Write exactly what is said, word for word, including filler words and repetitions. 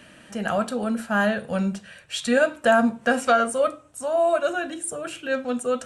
den Autounfall und stirbt. Das war so, so, das war nicht so schlimm und so